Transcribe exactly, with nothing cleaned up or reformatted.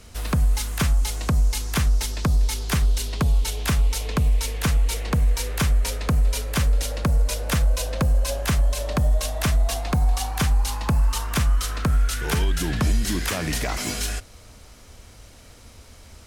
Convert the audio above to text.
Todo mundo tá ligado.